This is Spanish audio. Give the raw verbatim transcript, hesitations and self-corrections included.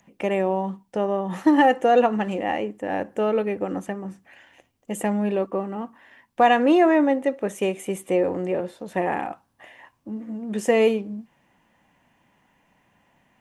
creó todo, toda la humanidad y toda- todo lo que conocemos. Está muy loco, ¿no? Para mí, obviamente, pues sí existe un Dios. O sea, mm, sé-